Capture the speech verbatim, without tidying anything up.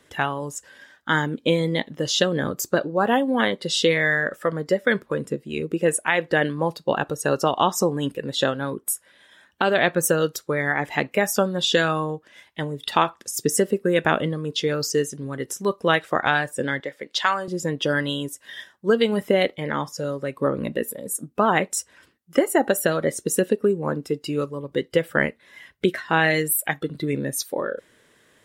details um, in the show notes. But what I wanted to share from a different point of view, because I've done multiple episodes, I'll also link in the show notes, other episodes where I've had guests on the show and we've talked specifically about endometriosis and what it's looked like for us and our different challenges and journeys living with it and also like growing a business. But this episode, I specifically wanted to do a little bit different because I've been doing this for